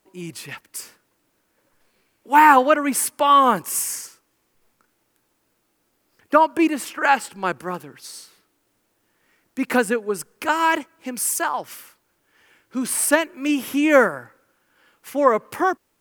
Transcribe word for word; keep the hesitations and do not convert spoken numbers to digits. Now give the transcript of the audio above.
Egypt. Wow, what a response. Don't be distressed, my brothers, because it was God himself who sent me here for a purpose